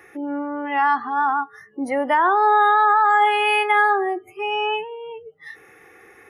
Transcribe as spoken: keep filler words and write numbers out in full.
रहा जुदाई ना थी